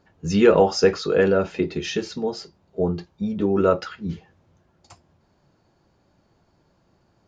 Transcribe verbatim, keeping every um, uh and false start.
Siehe auch Sexueller Fetischismus und Idolatrie.